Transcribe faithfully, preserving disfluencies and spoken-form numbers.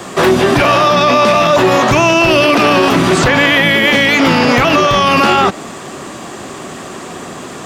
Yorgunum senin yoluna.